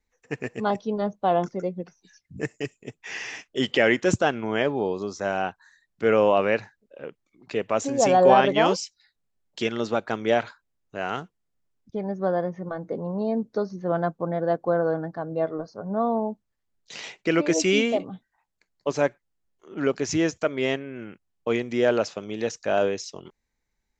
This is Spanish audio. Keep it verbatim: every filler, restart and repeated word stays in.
Máquinas para hacer ejercicio. Y que ahorita están nuevos, o sea, pero a ver, eh, que pasen Sí, a la cinco larga, años, ¿quién los va a cambiar? ¿Verdad? ¿quién les va a dar ese mantenimiento? Si se van a poner de acuerdo en cambiarlos o no. Que lo Sí, que es un sí, tema. o sea, lo que sí es también, hoy en día las familias cada vez son